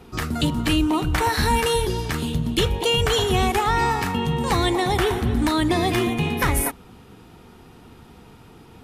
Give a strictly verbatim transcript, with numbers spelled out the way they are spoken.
ए प्रेम कहानी टिके नियारा मनरे मनरे